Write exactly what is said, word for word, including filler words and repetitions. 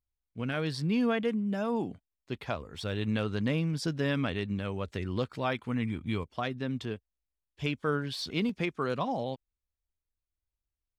When I was new, I didn't know the colors. I didn't know the names of them. I didn't know what they looked like when you, you applied them to papers, any paper at all.